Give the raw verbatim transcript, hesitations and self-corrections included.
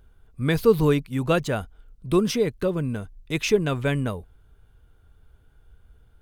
मेसोझोइक युगाच्या दोनशे एक्कावन्न एकशे नव्याण्णव